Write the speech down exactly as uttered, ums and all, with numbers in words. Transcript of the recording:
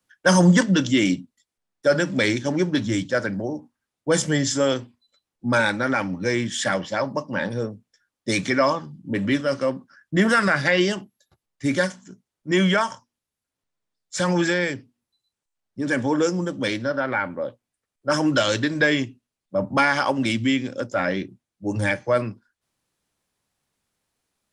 Nó không giúp được gì cho nước Mỹ, không giúp được gì cho thành phố Westminster, mà nó làm gây xào xáo bất mãn hơn. Thì cái đó mình biết đó không? Nếu nó là hay á, thì các New York, San Jose, những thành phố lớn của nước Mỹ nó đã làm rồi. Nó không đợi đến đây mà ba ông nghị viên ở tại quận hạt quanh